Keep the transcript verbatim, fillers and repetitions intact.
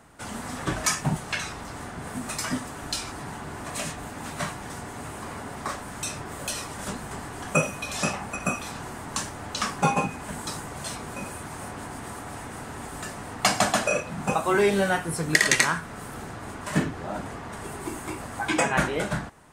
Pakuluin lang natin saglit, ha? Takpan natin.